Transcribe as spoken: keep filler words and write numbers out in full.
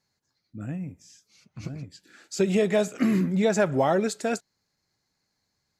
Nice, nice. So yeah, guys, you guys have wireless tests?